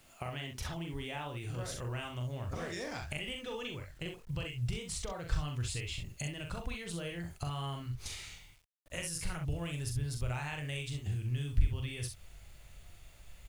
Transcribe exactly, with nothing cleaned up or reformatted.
our man Tony Reality hosts right. Around the Horn. Oh, yeah. And it didn't go anywhere. It, but it did start a conversation. And then a couple years later, um, this is kind of boring in this business, but I had an agent who knew people at E S